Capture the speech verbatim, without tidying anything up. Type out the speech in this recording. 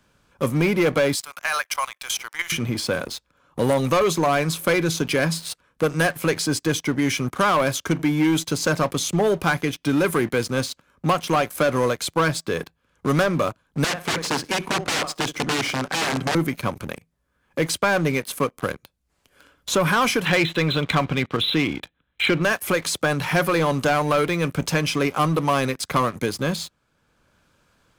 of media-based and electronic distribution, he says. Along those lines, Fader suggests that Netflix's distribution prowess could be used to set up a small package delivery business, much like Federal Express did. Remember, Netflix is equal parts distribution and movie company, expanding its footprint. So how should Hastings and Company proceed? Should Netflix spend heavily on downloading and potentially undermine its current business?